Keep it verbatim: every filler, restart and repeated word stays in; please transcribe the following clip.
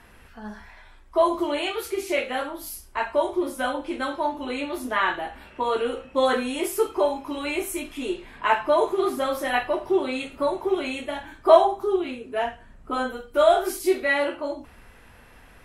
Fala. Concluímos que chegamos à conclusão que não concluímos nada. Por, por isso, conclui-se que a conclusão será concluída, concluída, concluída quando todos tiveram concluído.